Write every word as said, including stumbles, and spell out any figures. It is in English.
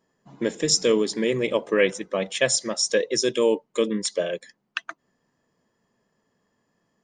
Mephisto was mainly operated by chess master Isidor Gunsberg.